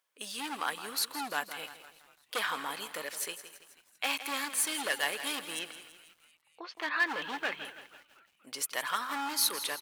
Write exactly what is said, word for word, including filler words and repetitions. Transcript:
یہ مایوس کن بات ہے کہ ہماری طرف سے احتیاط سے لگائے گئے بیج اس طرح نہیں بڑھے جس طرح ہم نے سوچا